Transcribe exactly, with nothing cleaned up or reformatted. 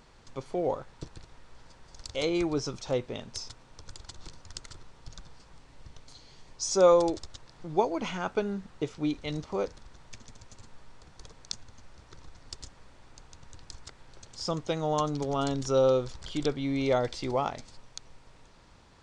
before. A was of type int. So what would happen if we input something along the lines of Q W E R T Y?